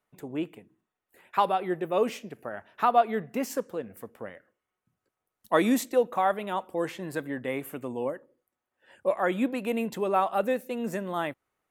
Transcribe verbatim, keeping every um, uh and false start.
to weaken? How about your devotion to prayer? How about your discipline for prayer? Are you still carving out portions of your day for the Lord? Or are you beginning to allow other things in life